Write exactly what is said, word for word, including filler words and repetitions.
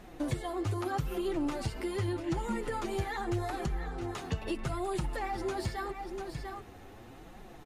No chão tu afirmas que muito me ama, e com os pés no chão, no chão.